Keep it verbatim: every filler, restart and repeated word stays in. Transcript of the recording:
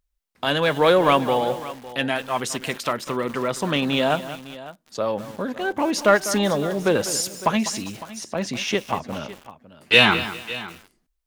And then we have Royal Rumble, and that obviously kickstarts the road to WrestleMania. So we're gonna probably start seeing a little bit of spicy, spicy shit popping up. Yeah. yeah.